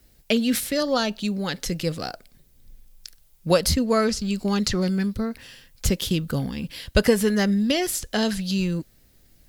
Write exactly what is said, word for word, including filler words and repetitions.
and you feel like you want to give up, what two words are you going to remember? To keep going. Because in the midst of you